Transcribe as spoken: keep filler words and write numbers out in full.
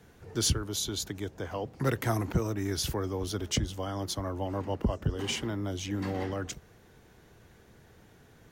the services to get the help. But accountability is for those that choose violence on our vulnerable population, and as you know, a large